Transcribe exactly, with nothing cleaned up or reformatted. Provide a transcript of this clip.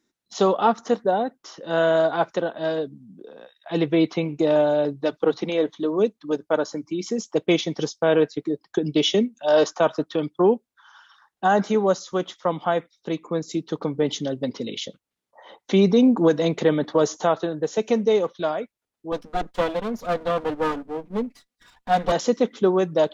So after that, uh, after uh, elevating uh, the peritoneal fluid with paracentesis, the patient's respiratory condition uh, started to improve, and he was switched from high frequency to conventional ventilation. Feeding with increment was started on the second day of life with good tolerance and normal bowel movement, and the ascitic fluid that